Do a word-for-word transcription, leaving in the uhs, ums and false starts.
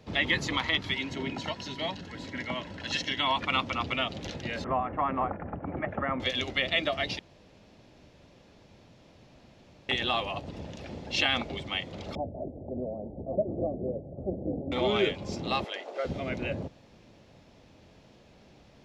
It gets in my head for into wind stops as well. It's just going to go up. It's just going to go up and up and up and up. Yeah. So like, I try and like mess around with it a little bit, end up actually here lower. Shambles, mate. The irons, lovely. Go come over there.